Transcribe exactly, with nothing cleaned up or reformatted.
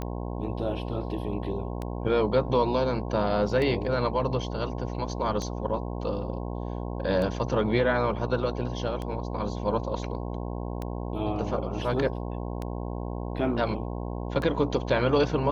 انت اشتغلت فين كده؟ كده بجد والله، ده انت زي كده. انا برضه اشتغلت في مصنع رسيفرات آه، آه، فترة كبيرة يعني، ولحد دلوقتي لسه شغال في مصنع رسيفرات اصلا. انت اه فا- انا فاكر؟ اشتغلت. كمل كم كمل. فاكر كنتوا بتعملوا ايه في